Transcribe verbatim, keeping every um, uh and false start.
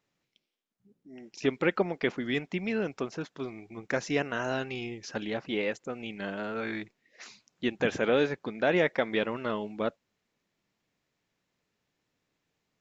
Mm, Siempre como que fui bien tímido, entonces pues nunca hacía nada, ni salía a fiestas, ni nada. Y, y en tercero de secundaria cambiaron a un vato